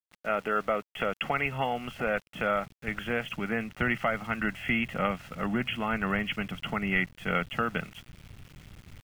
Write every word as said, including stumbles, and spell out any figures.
Uh, there are about uh, twenty homes that uh, exist within thirty-five hundred feet of a ridgeline arrangement of twenty-eight uh, turbines.